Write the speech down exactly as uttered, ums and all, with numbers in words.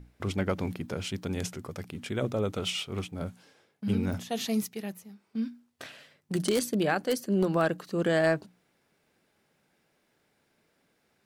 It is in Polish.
różne gatunki też i to nie jest tylko taki chill-out, ale też różne inne. Hmm, szersza inspiracja. Hmm? Gdzie jestem ja? To jest ten numer, który